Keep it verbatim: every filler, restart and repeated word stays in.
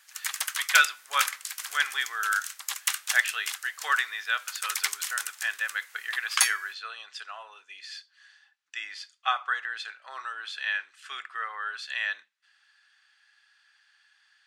because what when we were actually recording these episodes, it was during the pandemic, but you're going to see a resilience in all of these these operators and owners and food growers, and